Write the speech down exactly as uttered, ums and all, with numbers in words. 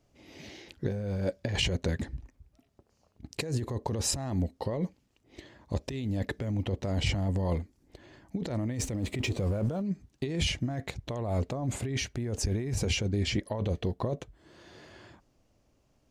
esetek. Kezdjük akkor a számokkal, a tények bemutatásával. Utána néztem egy kicsit a weben, és megtaláltam friss piaci részesedési adatokat